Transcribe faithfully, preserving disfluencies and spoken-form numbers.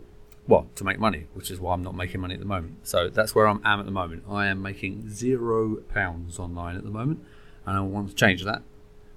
well, to make money, which is why I'm not making money at the moment. So that's where I am at the moment. I am making zero pounds online at the moment, and I want to change that.